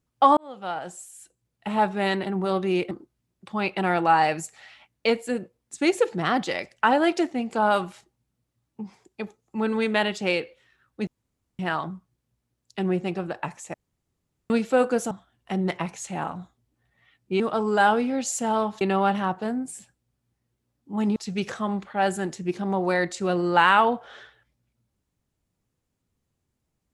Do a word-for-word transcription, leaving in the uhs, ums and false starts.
All of us have been and will be a point in our lives. It's a space of magic. I like to think of if when we meditate, we inhale and we think of the exhale. We focus on and the exhale. You allow yourself, you know what happens? When you to become present, to become aware, to allow